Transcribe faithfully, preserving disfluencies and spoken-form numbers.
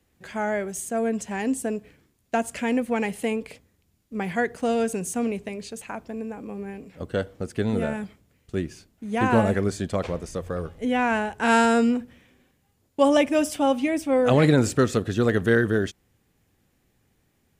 car, it was so intense, and that's kind of when I think my heart closed and so many things just happened in that moment. Okay, let's get into yeah. that, please. Yeah. Keep going. I can listen to you talk about this stuff forever. Yeah. Um, well, like those twelve years were... I want to get into the spiritual stuff because you're like a very, very...